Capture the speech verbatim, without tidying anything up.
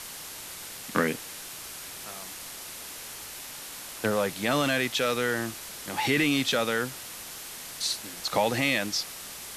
Right. Um, they're like yelling at each other, you know, hitting each other. It's, it's called hands.